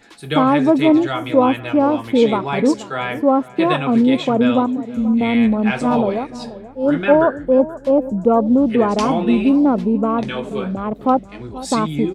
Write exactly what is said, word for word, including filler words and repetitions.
So don't hesitate to drop me a line down below. Make sure you like, subscribe, hit that notification bell, and as always, remember, it's only no foot, and we will see you